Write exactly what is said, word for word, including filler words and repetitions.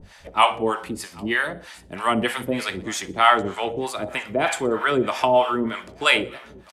outboard piece of gear and run different things like acoustic guitars or vocals, I think that's where really the hall room and plate